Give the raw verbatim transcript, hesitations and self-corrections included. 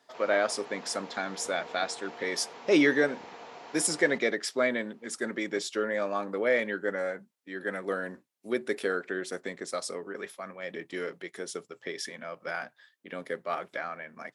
But I also think sometimes that faster pace, hey, you're gonna, this is gonna get explained, and it's gonna be this journey along the way, and you're gonna you're gonna learn with the characters. I think is also a really fun way to do it because of the pacing of that. You don't get bogged down in like